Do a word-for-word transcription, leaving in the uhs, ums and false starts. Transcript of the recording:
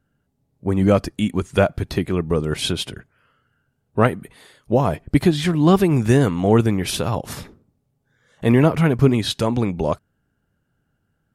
when you got to eat with that particular brother or sister. Right? Why? Because you're loving them more than yourself. And you're not trying to put any stumbling block